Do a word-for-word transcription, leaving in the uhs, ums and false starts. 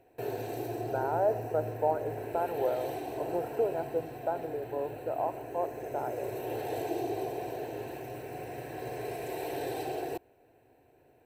Mars was born in Spanwell, although soon after his family moved to Oxfordshire.